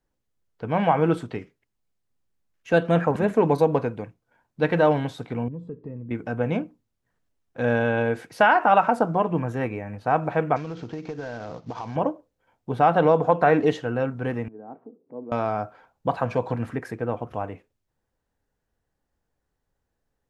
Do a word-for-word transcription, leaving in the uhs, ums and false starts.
تمام، واعمله سوتيه، شويه ملح وفلفل وبظبط الدنيا. ده كده اول نص كيلو. النص التاني بيبقى بانيه. آه في- ساعات على حسب برضو مزاجي، يعني ساعات بحب اعمله سوتيه كده بحمره، وساعات اللي هو بحط عليه القشره اللي هي البريدنج ده، عارفه طب. بطحن شويه كورن فليكس كده واحطه عليه.